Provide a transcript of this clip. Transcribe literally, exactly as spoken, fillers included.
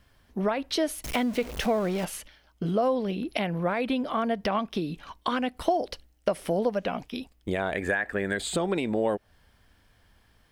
Righteous and victorious, lowly and riding on a donkey, on a colt, the foal of a donkey. Yeah, exactly. And there's so many more.